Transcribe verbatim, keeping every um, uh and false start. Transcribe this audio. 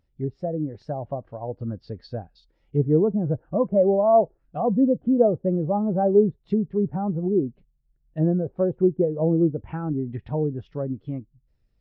you're setting yourself up for ultimate success. If you're looking at, the, okay, well, I'll, I'll do the keto thing as long as I lose two, three pounds a week, and then the first week you only lose a pound, you're just totally destroyed and you can't